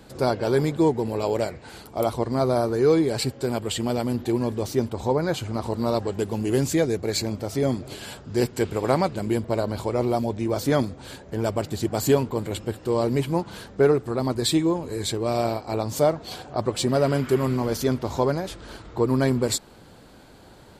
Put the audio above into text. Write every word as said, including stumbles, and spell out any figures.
académico como laboral. A la jornada de hoy asisten aproximadamente unos doscientos jóvenes. Es una jornada pues de convivencia, de presentación de este programa, también para mejorar la motivación en la participación con respecto al mismo, pero el programa Te Sigo eh, se va a lanzar aproximadamente unos novecientos jóvenes con una inversión